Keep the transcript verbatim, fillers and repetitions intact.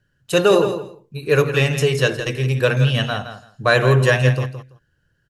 चलो एरोप्लेन से ही चलते हैं क्योंकि गर्मी है ना। बाय रोड जाएंगे तो